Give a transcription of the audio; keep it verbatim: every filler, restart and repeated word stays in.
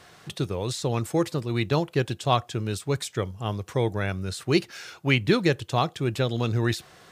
to those. So unfortunately, we don't get to talk to Miz Wickstrom on the program this week. We do get to talk to a gentleman who